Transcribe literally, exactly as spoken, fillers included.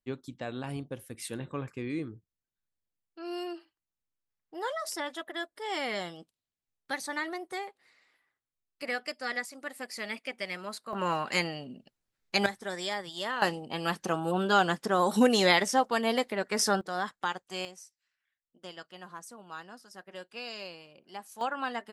Yo quitar las imperfecciones con las que vivimos. Mm, no lo sé, yo creo que personalmente creo que todas las imperfecciones que tenemos como en, en nuestro día a día, en, en nuestro mundo, en nuestro universo, ponele, creo que son todas partes de lo que nos hace humanos. O sea, creo que la forma en la que